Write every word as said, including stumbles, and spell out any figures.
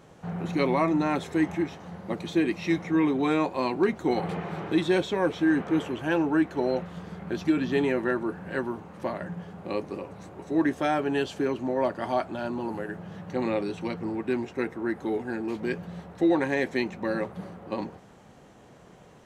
It's got a lot of nice features. Like I said, it shoots really well. Uh, recoil. These S R series pistols handle recoil as good as any I've ever ever fired. Uh, the forty-five in this feels more like a hot nine millimeter coming out of this weapon. We'll demonstrate the recoil here in a little bit. Four and a half inch barrel. Um,